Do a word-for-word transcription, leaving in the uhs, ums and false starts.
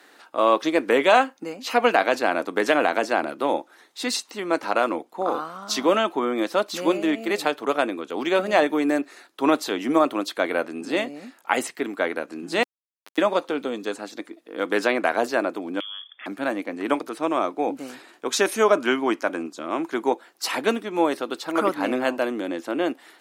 어, 그러니까 내가 네. 샵을 나가지 않아도 매장을 나가지 않아도 씨씨티비만 달아놓고 아. 직원을 고용해서 직원들끼리 네. 잘 돌아가는 거죠. 우리가 흔히 네. 알고 있는 도너츠, 유명한 도너츠 가게라든지 네. 아이스크림 가게라든지 음. 이런 것들도 이제 사실은 매장에 나가지 않아도 운영 간편하니까 이제 이런 것도 선호하고 네. 역시 수요가 늘고 있다는 점 그리고 작은 규모에서도 창업이 그렇네요. 가능하다는 면에서는